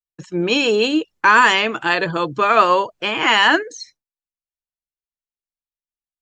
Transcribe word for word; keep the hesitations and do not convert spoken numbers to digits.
With me, I'm Idaho Beau, and